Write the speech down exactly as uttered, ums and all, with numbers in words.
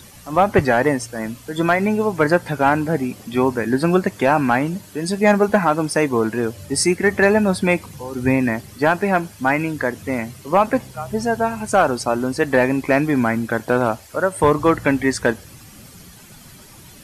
हम वहाँ पे जा रहे हैं इस टाइम। तो जो माइनिंग है वो बड़ा थकान भरी जॉब है। लुजंग बोलता क्या माइन? प्रिंस ऑफ यान बोलता हाँ तुम सही बोल रहे हो। जो सीक्रेट ट्रेल है उसमें एक और वेन है जहाँ पे हम माइनिंग करते हैं। तो वहाँ पे काफी ज्यादा हजारों सालों से ड्रैगन क्लैन भी माइन करता था और अब फोर गॉड कंट्रीज कर